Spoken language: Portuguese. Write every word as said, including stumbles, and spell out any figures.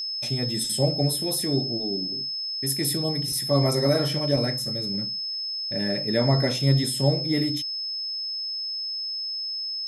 caixinha de som, como se fosse o, o- eu esqueci o nome que se fala, mas a galera chama de Alexa mesmo, né? É, ele é uma caixinha de som e ele